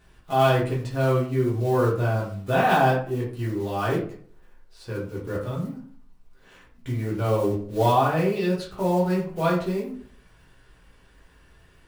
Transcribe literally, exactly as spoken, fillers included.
I can tell you more than that if you like, said the Gryphon. Do you know why it's called a whiting?